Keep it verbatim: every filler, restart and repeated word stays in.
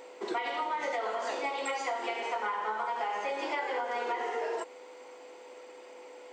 マリモマルでお越しになりましたお客様、まもなく斡旋時間でございます。